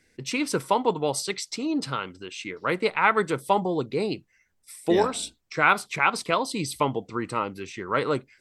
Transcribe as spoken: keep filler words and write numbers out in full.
The Chiefs have fumbled the ball sixteen times this year, right? They average a fumble a game. Force, yeah. Travis, Travis Kelce's fumbled three times this year, right? Like